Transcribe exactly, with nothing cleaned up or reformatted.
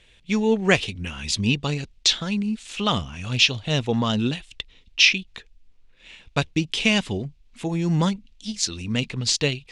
You will recognize me by a tiny fly I shall have on my left cheek. But be careful, for you might easily make a mistake.